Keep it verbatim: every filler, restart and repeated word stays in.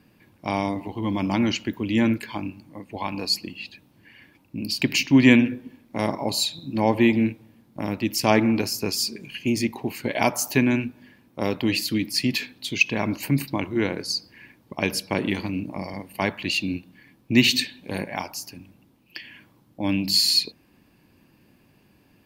worüber man lange spekulieren kann, woran das liegt. Es gibt Studien aus Norwegen, die zeigen, dass das Risiko für Ärztinnen durch Suizid zu sterben fünfmal höher ist als bei ihren weiblichen Nicht-Ärztinnen. Und